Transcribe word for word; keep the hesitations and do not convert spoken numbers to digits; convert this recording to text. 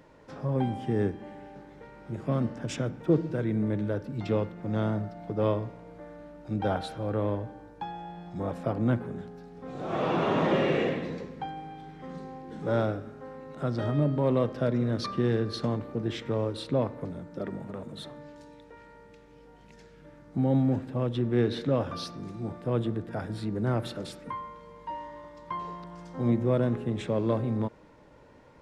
هایی که میخوان تشتت در این ملت ایجاد کنند، خدا اون دست ها را موفق نکند. و از همه بالاتر این است که انسان خودش را اصلاح کند. در ماه رمضان ما محتاج به اصلاح هستیم، محتاج به تهذیب نفس هستیم. امیدوارم که انشاءالله این ما